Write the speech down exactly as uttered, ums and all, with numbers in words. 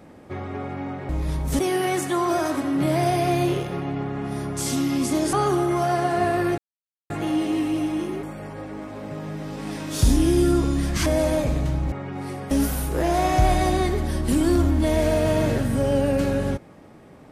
There is no other name, Jesus, oh worthy. You had a friend who never